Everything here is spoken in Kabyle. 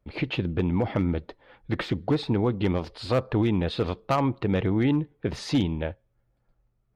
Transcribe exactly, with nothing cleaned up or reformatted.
Kečč d Ben Muḥemmed, deg useggas n wagim d tẓa twinas d ṭam tmerwin d sin.